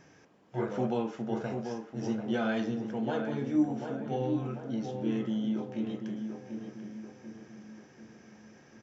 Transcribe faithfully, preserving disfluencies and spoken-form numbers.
for football football fans as in ya as in from my point of view football is very opinionated